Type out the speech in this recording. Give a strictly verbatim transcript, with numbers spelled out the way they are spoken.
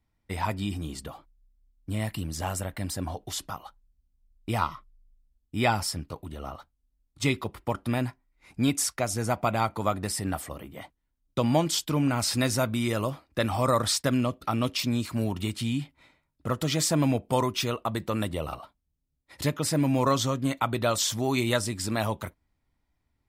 Hadí hnízdo. Nějakým zázrakem jsem ho uspal. Já. Já jsem to udělal. Jacob Portman, nicka ze Zapadákova kdesi na Floridě. To monstrum nás nezabíjelo, ten horor z temnot a nočních můr dětí, protože jsem mu poručil, aby to nedělal. Řekl jsem mu rozhodně, aby dal svůj jazyk z mého krku.